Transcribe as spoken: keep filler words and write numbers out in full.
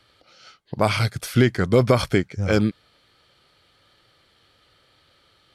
Waar ga ik het flikken? Dat dacht ik. Ja. En